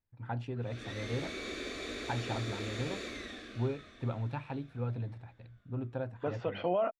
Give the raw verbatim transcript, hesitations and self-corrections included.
محدش يقدر يعكس عليها غيرك، محدش يعدل عليها غيرك، وتبقى متاحه ليك في الوقت اللي انت تحتاجه. دول الثلاث حاجات بس اللي... الحوار